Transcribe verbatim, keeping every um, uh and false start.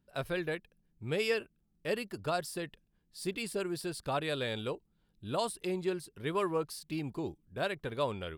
Affeldt mayor Eric Garcetti city services కార్యాలయంలో Los Angeles river works టీమ్కు డైరెక్టర్గా ఉన్నారు.